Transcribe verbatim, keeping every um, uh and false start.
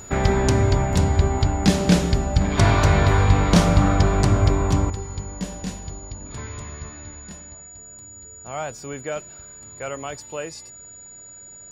All right, so we've got, got our mics placed.